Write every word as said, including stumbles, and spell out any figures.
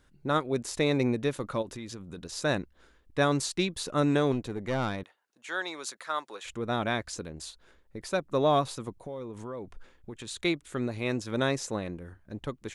Notwithstanding the difficulties of the descent, down steeps unknown to the guide, the journey was accomplished without accidents, except the loss of a coil of rope, which escaped from the hands of an Icelander and took the